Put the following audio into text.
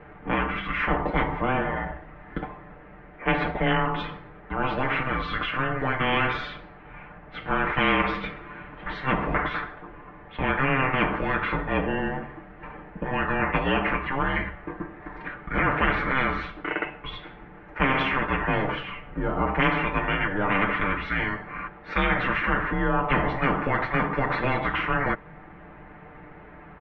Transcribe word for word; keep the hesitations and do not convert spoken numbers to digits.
Just a short clip for you. Here's the chords. The resolution is extremely nice. It's very fast. It's Netflix. So I go to Netflix and the whole, when I go into Ultra three, the interface is faster than most. Yeah. Or faster than anyone actually I've seen. Settings are straightforward. That was Netflix. Netflix loads extremely